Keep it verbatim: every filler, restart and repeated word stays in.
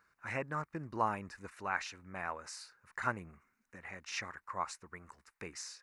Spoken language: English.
I had not been blind to the flash of malice, of cunning that had shot across the wrinkled face.